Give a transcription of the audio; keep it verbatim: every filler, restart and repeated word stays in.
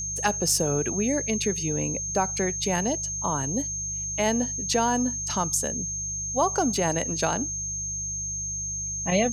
This episode, we are interviewing Doctor Janet Ahn and John Thompson. Welcome, Janet and John. Hi,